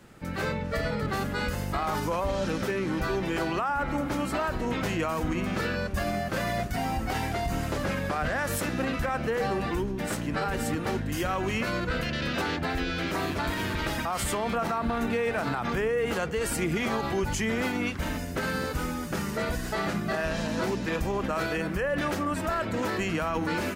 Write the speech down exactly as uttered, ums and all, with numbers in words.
Agora eu tenho do meu lado um blues lá do Piauí. Parece brincadeira um blues que nasce no Piauí. A sombra da mangueira na beira desse rio Puti. É o terror da Vermelho, blues lá do Piauí.